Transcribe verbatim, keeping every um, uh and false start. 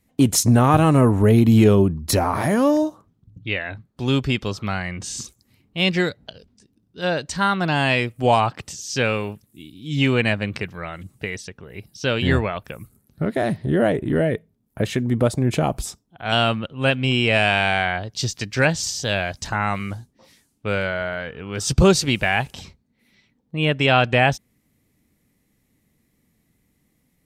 It's not on a radio dial? Yeah, blew people's minds. Andrew, uh, Tom and I walked so you and Evan could run, basically. So you're yeah. welcome. Okay, you're right, you're right. I shouldn't be busting your chops. Um, let me uh, just address uh, Tom. Uh, was supposed to be back. He had the audacity.